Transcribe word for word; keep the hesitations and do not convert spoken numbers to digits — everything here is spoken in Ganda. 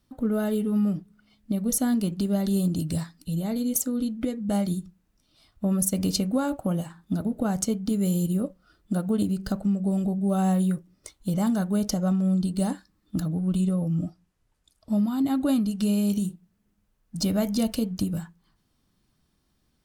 ku lwali lumu ne gusanga eddiba ly'endiga eryali lisuuliddwa ebbali. Omusege kye gwakola nga gukwata eddiba eryo nga gulibikka ku mugongo gwalyo era nga gwetaba mu ndiga nga guwulira omwo. Omwana gw'endiga eri gye baggyako eddiba